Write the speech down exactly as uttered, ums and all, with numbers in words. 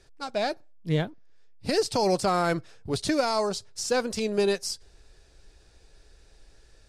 Not bad. Yeah. His total time was two hours, seventeen minutes,